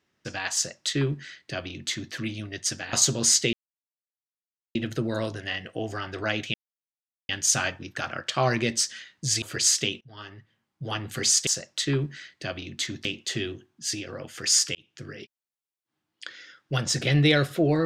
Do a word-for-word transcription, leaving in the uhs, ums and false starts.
of asset two, W two, three units of possible state of the world, and then over on the right hand side we've got our targets, zero for state one, one for state two, W two, state two, zero for state three. Once again, therefore,